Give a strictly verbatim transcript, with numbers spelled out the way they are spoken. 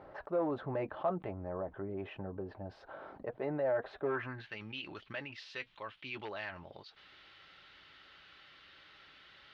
to those who make hunting their recreation or business, if in their excursions they meet with many sick or feeble animals.